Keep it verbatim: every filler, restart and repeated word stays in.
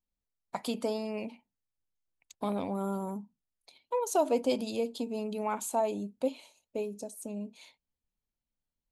Aqui tem uma, uma, uma sorveteria que vende um açaí perfeito, assim.